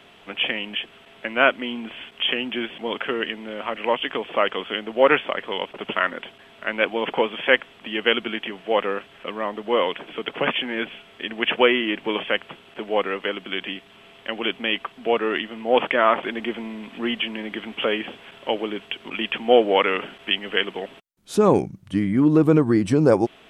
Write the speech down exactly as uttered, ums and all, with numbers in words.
change, and that means changes will occur in the hydrological cycle, so in the water cycle of the planet, and that will of course affect the availability of water around the world. So the question is in which way it will affect the water availability, and will it make water even more scarce in a given region, in a given place, or will it lead to more water being available? So, do you live in a region that will